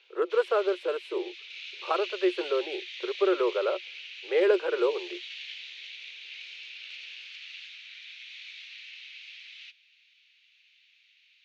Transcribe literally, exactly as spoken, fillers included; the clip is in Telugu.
రుద్రసాగర్ సరస్సు భారతదేశంలోని త్రిపురలో గల మేళఘర్లో ఉంది.